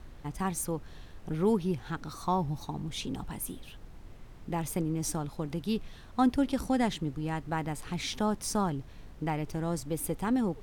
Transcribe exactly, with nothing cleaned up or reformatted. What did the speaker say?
ترس و روحی حق خواه و خاموشی ناپذیر. در سنین سالخوردگی آنطور که خودش میگوید بعد از هشتاد سال در اعتراض به ستم